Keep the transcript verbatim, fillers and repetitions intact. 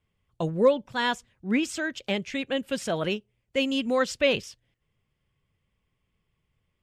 A world-class research and treatment facility, they need more space.